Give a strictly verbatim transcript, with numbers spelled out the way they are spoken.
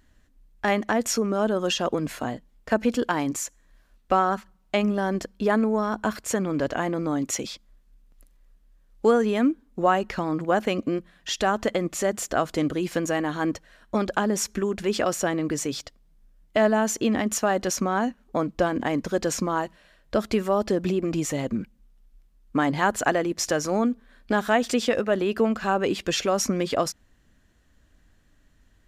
Ein allzu mörderischer Unfall. Kapitel eins. Bath, England, Januar achtzehnhunderteinundneunzig. William, Viscount Worthington, starrte entsetzt auf den Brief in seiner Hand, und alles Blut wich aus seinem Gesicht. Er las ihn ein zweites Mal und dann ein drittes Mal, doch die Worte blieben dieselben. »Mein herzallerliebster Sohn, nach reichlicher Überlegung habe ich beschlossen, mich aus